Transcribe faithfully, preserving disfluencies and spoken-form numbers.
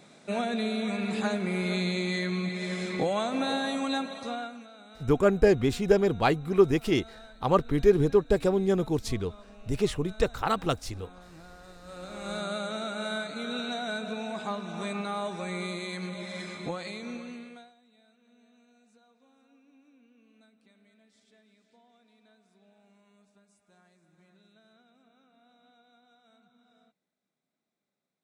দোকানটায় বেশি দামের বাইকগুলো দেখে আমার পেটের ভেতরটা কেমন যেন করছিল, দেখে শরীরটা খারাপ লাগছিল।